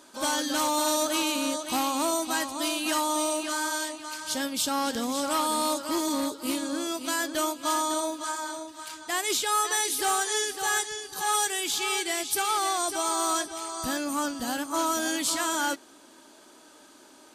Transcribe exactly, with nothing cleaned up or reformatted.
بلایی قامت قیامت شمشاد را کو اینقد و قامت در شام زلفت خورشید تابان پنهان در آن شب